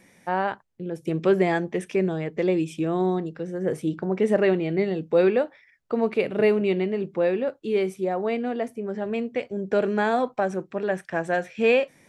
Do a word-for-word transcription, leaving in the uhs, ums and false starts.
Ah, en los tiempos de antes que no había televisión y cosas así, como que se reunían en el pueblo, como que reunión en el pueblo y decía, bueno, lastimosamente un tornado pasó por las casas G